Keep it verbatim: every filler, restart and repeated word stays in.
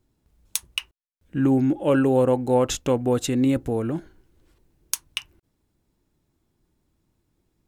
Lum oluoro got to boche nie polo.